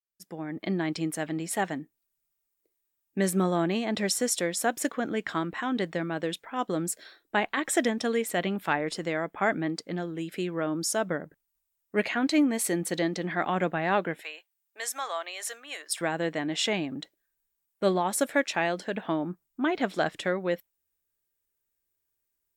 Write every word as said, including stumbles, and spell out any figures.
was born in nineteen seventy-seven. Miz Maloney and her sister subsequently compounded their mother's problems by accidentally setting fire to their apartment in a leafy Rome suburb. Recounting this incident in her autobiography, Miz Maloney is amused rather than ashamed. The loss of her childhood home might have left her with